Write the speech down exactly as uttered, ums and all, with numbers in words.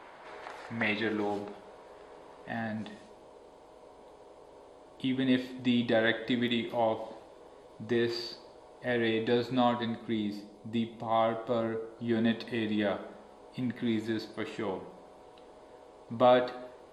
major lobe, and even if the directivity of this array does not increase, the power per unit area increases for sure. But